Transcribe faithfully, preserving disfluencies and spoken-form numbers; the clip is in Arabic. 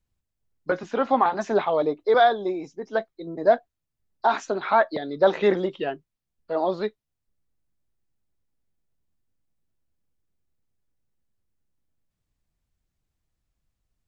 بتصرفهم على الناس اللي حواليك، ايه بقى اللي يثبت لك ان ده احسن حق، يعني ده الخير ليك يعني. فاهم قصدي؟